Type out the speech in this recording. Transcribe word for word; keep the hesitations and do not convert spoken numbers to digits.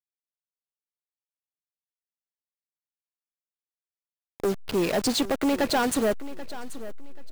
okay, अच्छा चिपकने का चांस रहने का चांस रहने का